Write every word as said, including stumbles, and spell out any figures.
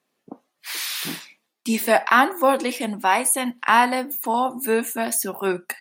Die Verantwortlichen weisen alle Vorwürfe zurück.